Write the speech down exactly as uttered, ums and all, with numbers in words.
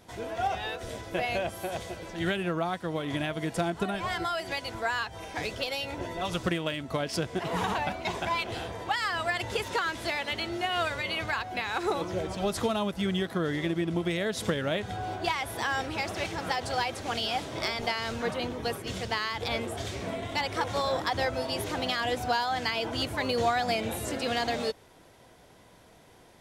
Thanks. So you ready to rock or what? You gonna have a good time tonight? Yeah, I'm always ready to rock. Are you kidding? That was a pretty lame question. Right. Wow, we're at a Kiss concert. I didn't know. We're ready to rock now. That's right. So what's going on with you and your career? You're gonna be in the movie Hairspray, right? Yes. Um, Hairspray comes out July twentieth, and um, we're doing publicity for that. And got a couple other movies coming out as well. And I leave for New Orleans to do another movie.